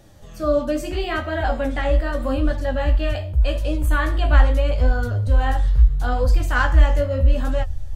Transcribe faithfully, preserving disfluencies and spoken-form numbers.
तो so basically यहाँ पर बंटाई का वही मतलब है कि एक इंसान के बारे में जो है उसके साथ रहते हुए भी हमें